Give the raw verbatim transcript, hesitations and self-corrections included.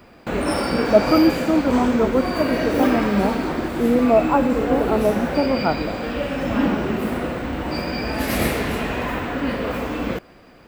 La commission demande le retrait de cet amendement et émet à défaut un avis favorable.